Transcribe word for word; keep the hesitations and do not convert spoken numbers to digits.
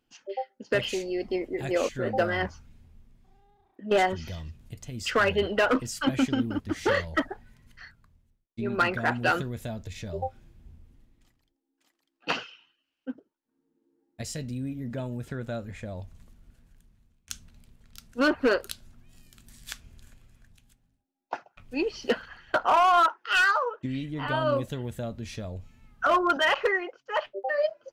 Especially you, you're, you're the ultimate dumbass. Yes. Gum. It tastes Trident dumb, dumb. Especially with the shell. Do you Minecraft dumb. With or without the shell? I said, do you eat your gum with or without the shell? You oh, ow! Do you eat your ow. gum with or without the shell? Oh, that hurts! That hurts!